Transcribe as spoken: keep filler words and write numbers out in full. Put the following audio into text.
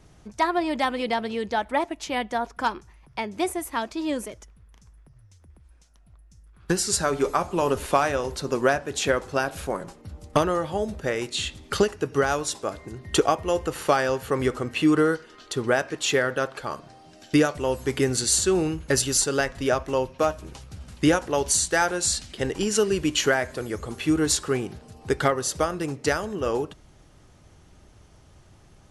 w w w dot rapidshare dot com, and this is how to use it. This is how you upload a file to the RapidShare platform. On our home page, click the Browse button to upload the file from your computer to rapidshare dot com. The upload begins as soon as you select the Upload button. The upload status can easily be tracked on your computer screen. The corresponding download